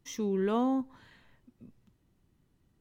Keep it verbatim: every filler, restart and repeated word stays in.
שהוא לא